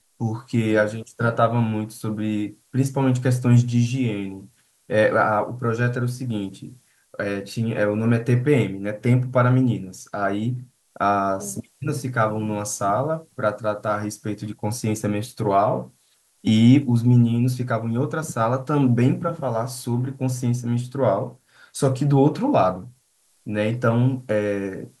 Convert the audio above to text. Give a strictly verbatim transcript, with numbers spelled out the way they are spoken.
porque a gente tratava muito sobre, principalmente questões de higiene. É, a- o projeto era o seguinte, é, tinha, é, o nome é T P M, né? Tempo para Meninas. Aí as meninas ficavam numa sala para tratar a respeito de consciência menstrual e os meninos ficavam em outra sala também para falar sobre consciência menstrual, só que do outro lado, né? Então, é,